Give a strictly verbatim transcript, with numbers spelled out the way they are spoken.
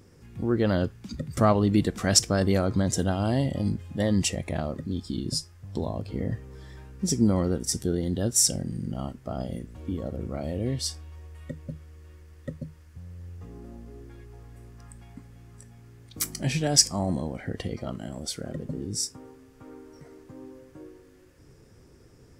We're gonna probably be depressed by the augmented eye, and then check out Miki's blog here. Let's ignore that civilian deaths are not by the other rioters. I should ask Alma what her take on Alice Rabbit is.